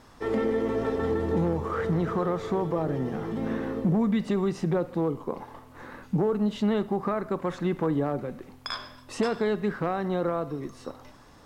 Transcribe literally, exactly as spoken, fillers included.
Ох, нехорошо, барыня. Губите вы себя только. Горничная и кухарка пошли по ягоды. Всякое дыхание радуется.